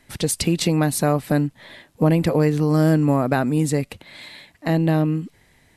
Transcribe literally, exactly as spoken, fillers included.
just teaching myself and wanting to always learn more about music. And um,